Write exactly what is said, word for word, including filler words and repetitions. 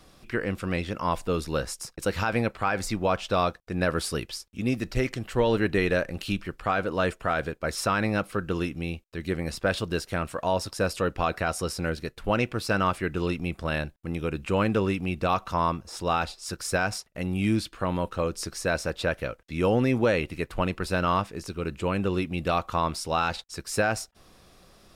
Keep your information off those lists. It's like having a privacy watchdog that never sleeps. You need to take control of your data and keep your private life private by signing up for Delete Me. They're giving a special discount for all Success Story podcast listeners. Get twenty percent off your Delete Me plan when you go to joindeleteme.com slash success and use promo code success at checkout. The only way to get twenty percent off is to go to joindeleteme.com slash success.